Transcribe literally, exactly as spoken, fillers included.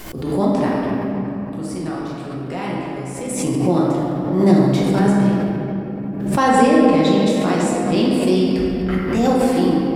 Do contrário, o sinal de que o lugar em que você se encontra não te faz bem. Fazer o que a gente faz bem feito até o fim